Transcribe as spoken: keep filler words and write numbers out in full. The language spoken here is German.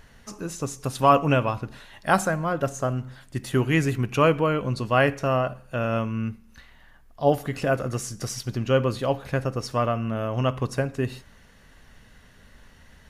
ist, das, das war unerwartet. Erst einmal, dass dann die Theorie sich mit Joyboy und so weiter ähm, aufgeklärt, also dass, dass es mit dem Joyboy sich aufgeklärt hat, das war dann hundertprozentig